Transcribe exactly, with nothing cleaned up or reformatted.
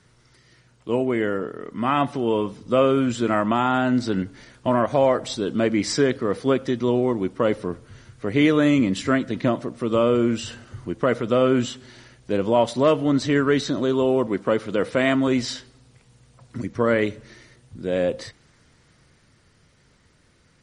Lord, we are mindful of those in our minds and on our hearts that may be sick or afflicted, Lord. We pray for, for healing and strength and comfort for those. We pray for those that have lost loved ones here recently, Lord. We pray for their families. We pray that